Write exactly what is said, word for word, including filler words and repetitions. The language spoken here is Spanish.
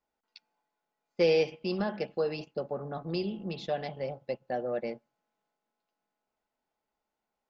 Se estima que fue visto por unos mil millones de espectadores.